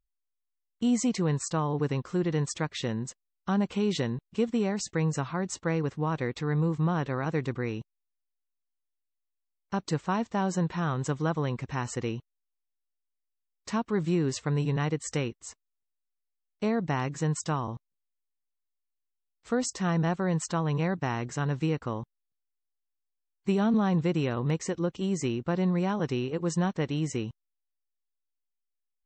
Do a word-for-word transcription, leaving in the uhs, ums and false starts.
Easy to install with included instructions. On occasion, give the air springs a hard spray with water to remove mud or other debris. Up to five thousand pounds of leveling capacity. Top reviews from the United States. Airbags install. First time ever installing airbags on a vehicle. The online video makes it look easy, but in reality it was not that easy.